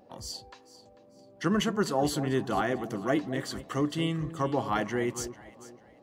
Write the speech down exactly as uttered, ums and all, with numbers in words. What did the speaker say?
German Shepherds also need a diet with the right mix of protein, carbohydrates,